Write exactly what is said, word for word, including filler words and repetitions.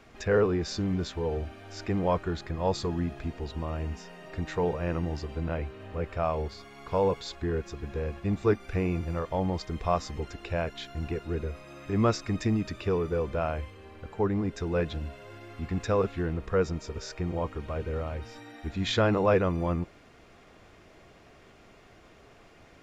Tara Lee assumed this role. Skinwalkers can also read people's minds, control animals of the night, like owls, call up spirits of the dead, inflict pain, and are almost impossible to catch and get rid of. They must continue to kill or they'll die. Accordingly to legend, you can tell if you're in the presence of a skinwalker by their eyes. If you shine a light on one,